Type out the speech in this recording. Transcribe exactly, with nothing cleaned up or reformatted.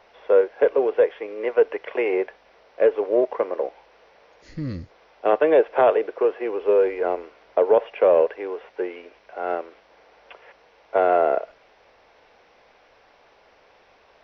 So Hitler was actually never declared as a war criminal. Hmm. And I think that's partly because he was a um, a Rothschild. He was the um, uh,